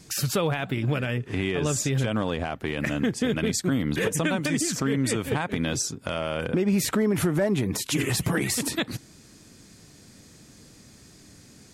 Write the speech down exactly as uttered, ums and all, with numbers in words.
so happy when I, he I is love seeing generally him. happy, and then and then he screams. But sometimes he screams of happiness. Uh, Maybe he's screaming for vengeance, Judas Priest.